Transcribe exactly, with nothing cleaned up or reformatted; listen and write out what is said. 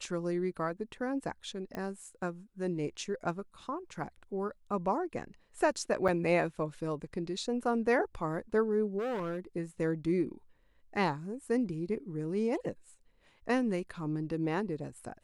naturally regard the transaction as of the nature of a contract or a bargain, such that when they have fulfilled the conditions on their part, the reward is their due, as indeed it really is, and they come and demand it as such.